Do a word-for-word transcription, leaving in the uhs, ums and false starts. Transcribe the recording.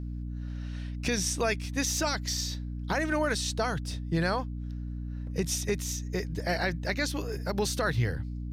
Because, like, this sucks. I don't even know where to start, you know? It's, it's, it, I, I guess we'll, we'll start here.